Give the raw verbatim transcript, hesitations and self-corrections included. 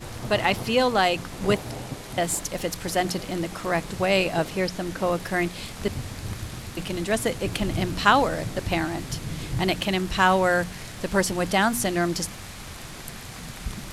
But I feel like with this, if it's presented in the correct way of here's some co-occurring, that we can address it, it can empower the parent, and it can empower the person with Down syndrome to